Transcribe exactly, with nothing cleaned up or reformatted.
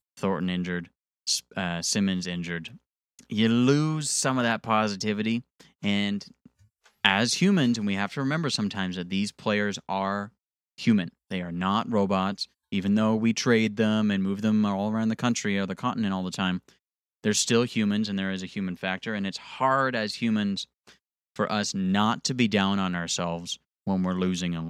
Thornton injured, uh, Simmons injured. You lose some of that positivity, and as humans, and we have to remember sometimes that these players are human. They are not robots. Even though we trade them and move them all around the country or the continent all the time, they're still humans, and there is a human factor, and it's hard as humans for us not to be down on ourselves when we're losing a,